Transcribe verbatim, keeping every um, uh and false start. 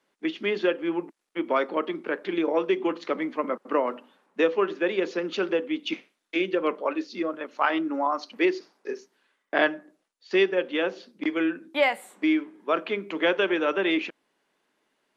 which means that we would be boycotting practically all the goods coming from abroad. Therefore, it's very essential that we change our policy on a fine, nuanced basis and say that, yes, we will yes. be working together with other Asian